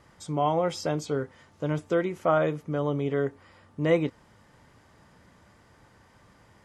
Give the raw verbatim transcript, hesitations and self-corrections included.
smaller sensor than a thirty-five millimeter negative.